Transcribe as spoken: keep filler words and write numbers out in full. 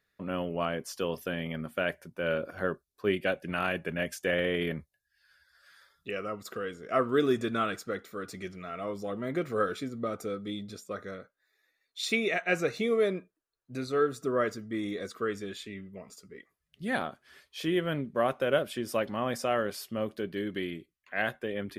don't know why it's still a thing. And the fact that the her plea got denied the next day. And yeah, that was crazy. I really did not expect for it to get denied. I was like, man, good for her. She's about to be just like a, she as a human deserves the right to be as crazy as she wants to be. Yeah. She even brought that up. She's like, Miley Cyrus smoked a doobie at the M T